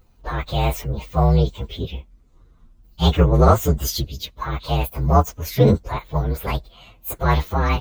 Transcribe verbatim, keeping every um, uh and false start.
podcasts from your phone or your computer. Anchor will also distribute your podcast to multiple streaming platforms like Spotify,